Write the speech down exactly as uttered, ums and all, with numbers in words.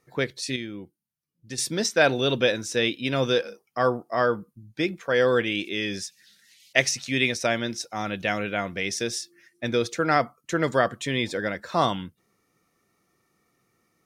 quick to dismiss that a little bit and say, you know, the our our big priority is executing assignments on a down to down basis, and those turn up turnover opportunities are going to come.